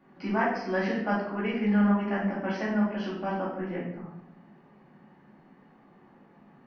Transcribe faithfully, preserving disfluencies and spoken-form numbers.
Activats, l'ajut pot cobrir fins a un vuitanta per cent del pressupost del projecte.